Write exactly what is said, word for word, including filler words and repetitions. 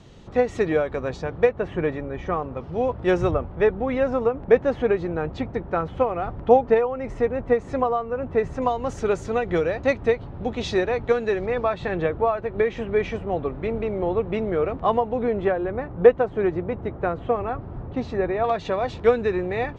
test ediyor arkadaşlar. Beta sürecinde şu anda bu yazılım ve bu yazılım beta sürecinden çıktıktan sonra T O G T on X'lerini teslim alanların teslim alma sırasına göre tek tek bu kişilere gönderilmeye başlanacak. Bu artık beş yüz beş yüz mü olur, bin bin mi olur bilmiyorum ama bu güncelleme beta süreci bittikten sonra kişilere yavaş yavaş gönderilmeye